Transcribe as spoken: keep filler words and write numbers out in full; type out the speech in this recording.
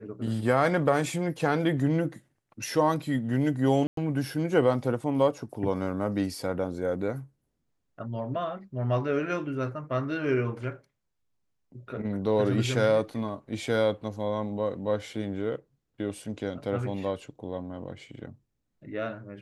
Yani ben şimdi kendi günlük şu anki günlük yoğunluğumu düşününce ben telefonu daha çok kullanıyorum ya bilgisayardan ziyade. Ya normal. Normalde öyle oldu zaten. Bende de öyle olacak. Ka Hmm, doğru iş kaçamayacağım bir şey. hayatına iş hayatına falan ba- başlayınca diyorsun ki yani Ya tabii telefonu ki. daha çok kullanmaya başlayacağım. Yani